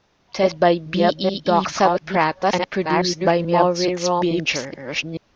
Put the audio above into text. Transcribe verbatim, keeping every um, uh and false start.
Tested by B E E Doxal Pratas and produced by Maurits Bilger.